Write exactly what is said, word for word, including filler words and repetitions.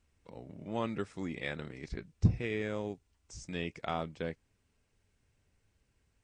a wonderfully animated tail snake object.